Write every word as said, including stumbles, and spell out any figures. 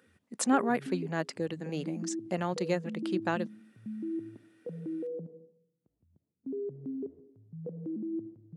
It's not right for you not to go to the meetings, and altogether to keep out of...